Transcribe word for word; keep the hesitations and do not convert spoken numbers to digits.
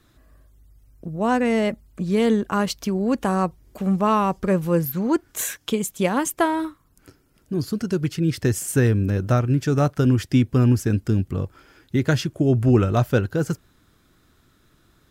Oare el a știut, a cumva prevăzut chestia asta? Nu, sunt de obicei niște semne, dar niciodată nu știi până nu se întâmplă. E ca și cu o bulă, la fel, că să